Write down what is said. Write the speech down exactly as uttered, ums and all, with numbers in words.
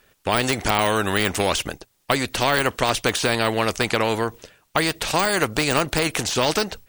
Finding power and reinforcement. Are you tired of prospects saying, I want to think it over? Are you tired of being an unpaid consultant?